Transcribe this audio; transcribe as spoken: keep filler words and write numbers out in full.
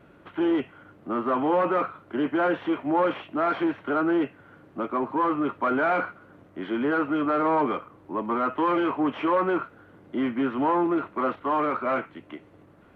На заводах, крепящих мощь нашей страны, на колхозных полях и железных дорогах, в лабораториях ученых и в безмолвных просторах Арктики.